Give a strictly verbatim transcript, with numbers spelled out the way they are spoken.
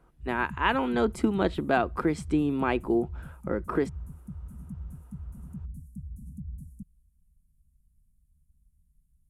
Now, I don't know too much about Christine Michael or Chris.